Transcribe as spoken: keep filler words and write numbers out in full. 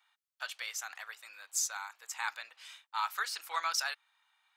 touch base on everything that's uh, that's happened. Uh, first and foremost, I